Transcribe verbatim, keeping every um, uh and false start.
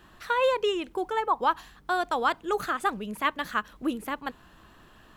ให้อดีตกูก็เลยบอกว่าเออแต่ว่าลูกค้าสั่งวิงแซบนะคะวิงแซบมัน